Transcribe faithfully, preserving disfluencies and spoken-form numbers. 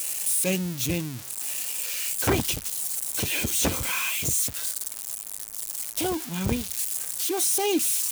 Fenjin. Quick, close your eyes. Don't worry, you're safe.